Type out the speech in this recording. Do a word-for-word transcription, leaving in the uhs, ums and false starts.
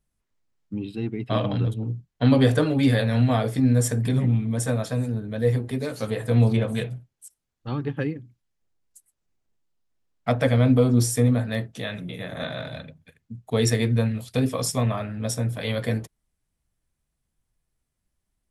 مش زي بقية اه المناطق. مظبوط. هم بيهتموا بيها يعني، هم عارفين الناس هتجيلهم مثلا عشان الملاهي وكده، فبيهتموا بيها بجد. اه دي حقيقة. حتى كمان برضه السينما هناك يعني آه، كويسة جدا، مختلفة أصلا عن مثلا في أي مكان